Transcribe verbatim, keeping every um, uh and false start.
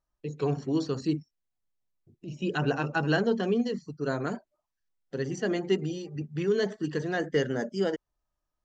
Es confuso, sí. Y sí, habla- hab- hablando también del Futurama, precisamente vi, vi, vi una explicación alternativa